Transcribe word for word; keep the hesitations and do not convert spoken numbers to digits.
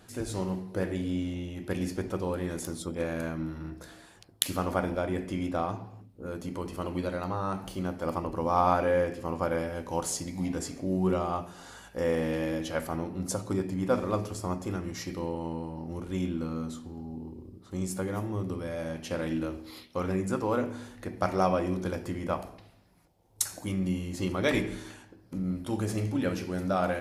Queste sono per, i- per gli spettatori, nel senso che mh, ti fanno fare varie attività, eh, tipo ti fanno guidare la macchina, te la fanno provare, ti fanno fare corsi di guida sicura, eh, cioè fanno un sacco di attività. Tra l'altro stamattina mi è uscito un reel su, su Instagram dove c'era il- l'organizzatore che parlava di tutte le attività. Quindi sì, magari mh, tu che sei in Puglia ci puoi andare